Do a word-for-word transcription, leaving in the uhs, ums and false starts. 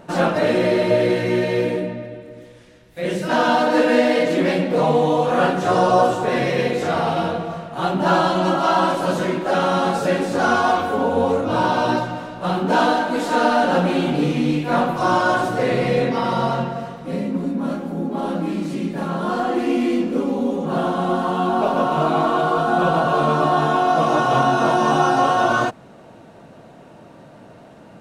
Festa de reggimento rancio special, andando passa città senza format, andando qui salamini campas de mar, e noi marcuma visita